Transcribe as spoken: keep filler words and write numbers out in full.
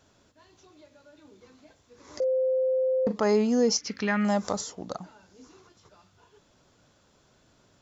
появилась стеклянная посуда